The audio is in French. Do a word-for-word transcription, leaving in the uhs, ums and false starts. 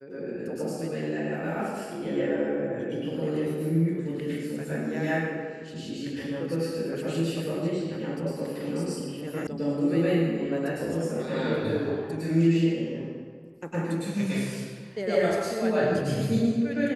Heu, dans ce domaine-là et heu et puis quand on est revenu pour des raisons familiales, j'ai j'ai pris un poste, enfin je me suis formée, j'ai pris un poste en freelance et cetera dans mon domaine où on a tendance à avoir de de mieux gérer un peu tout. Et Et alors alors du coup, ouais, donc technique, peu de